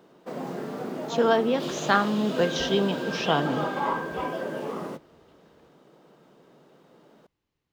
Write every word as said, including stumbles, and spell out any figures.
человек с самыми большими ушами